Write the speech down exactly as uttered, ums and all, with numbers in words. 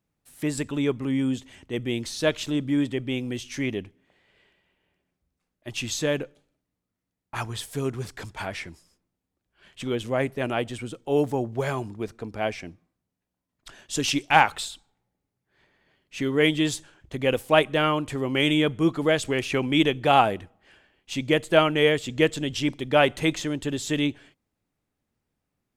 physically abused, they're being sexually abused, they're being mistreated. And she said, I was filled with compassion. She goes, right then, I just was overwhelmed with compassion. So she acts. She arranges to get a flight down to Romania, Bucharest, where she'll meet a guide. She gets down there, she gets in a Jeep, the guide takes her into the city.